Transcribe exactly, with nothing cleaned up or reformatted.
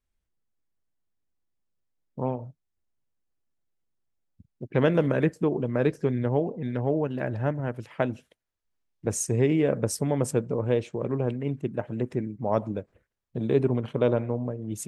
اه. وكمان لما قالت له لما قالت له ان هو ان هو اللي الهمها في الحل. بس هي بس هم ما صدقوهاش وقالوا لها ان انت اللي حليتي المعادله، اللي قدروا من خلالها ان هم